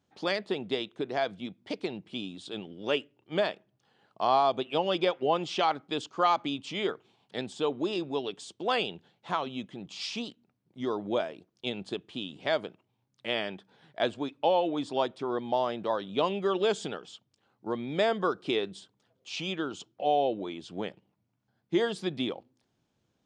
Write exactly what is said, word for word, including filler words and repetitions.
Planting date could have you picking peas in late May. Uh, but you only get one shot at this crop each year. And so we will explain how you can cheat your way into pea heaven. And as we always like to remind our younger listeners, remember, kids, cheaters always win. Here's the deal.